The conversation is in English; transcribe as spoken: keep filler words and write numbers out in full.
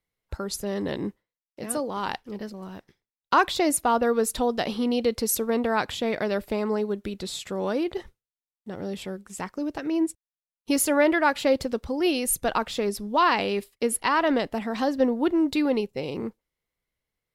person, and it's yeah, a lot. It is a lot. Akshay's father was told that he needed to surrender Akshay or their family would be destroyed. Not really sure exactly what that means. He surrendered Akshay to the police, but Akshay's wife is adamant that her husband wouldn't do anything.